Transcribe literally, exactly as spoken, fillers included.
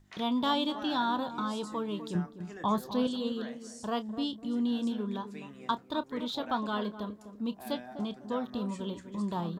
രണ്ടായിരത്തി ആറ് ആയപ്പോഴേക്കും ഓസ്ട്രേലിയയിൽ റഗ്ബി യൂണിയനിലുള്ള അത്ര പുരുഷ പങ്കാളിത്തം മിക്സഡ് നെറ്റ്ബോൾ ടീമുകളിൽ ഉണ്ടായി.